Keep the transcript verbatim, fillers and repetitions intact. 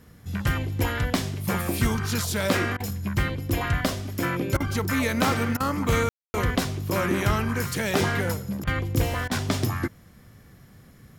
For future's sake, don't you be another number for the undertaker.